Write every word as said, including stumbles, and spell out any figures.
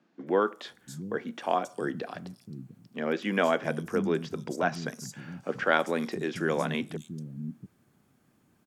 worked, where he taught, where he died. You know, as you know, I've had the privilege, the blessing of traveling to Israel on eight different